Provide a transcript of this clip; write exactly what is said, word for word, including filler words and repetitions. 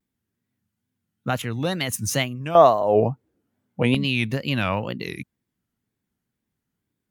about your limits and saying no when you need, you know,